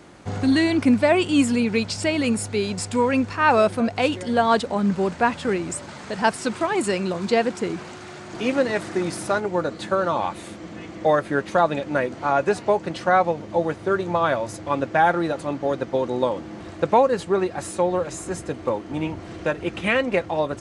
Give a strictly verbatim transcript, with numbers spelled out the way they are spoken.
The Loon can very easily reach sailing speeds drawing power from eight large onboard batteries that have surprising longevity. Even if the sun were to turn off, or if you're traveling at night, uh, this boat can travel over thirty miles on the battery that's on board the boat alone. The boat is really a solar-assisted boat, meaning that it can get all of its